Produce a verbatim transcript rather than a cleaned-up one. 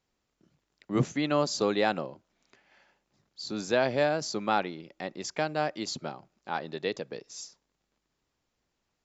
Rufino Soliano, Suzair Sumari, and Iskandar Ismail are in the database.